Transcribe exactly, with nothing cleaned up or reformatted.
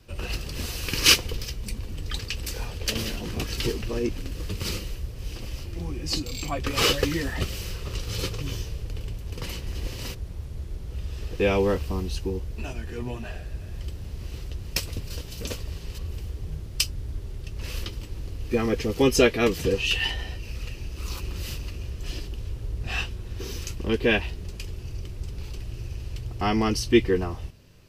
Get a bite. Oh, this is a python right here. Yeah, we're at Fonda School. Another good one. Behind my truck. One sec, I have a fish. Okay. I'm on speaker now.